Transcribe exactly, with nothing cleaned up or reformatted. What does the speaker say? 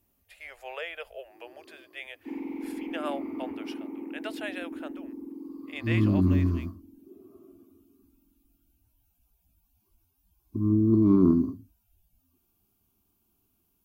hier volledig om. We moeten de dingen finaal anders gaan doen. En dat zijn ze ook gaan doen. In deze aflevering.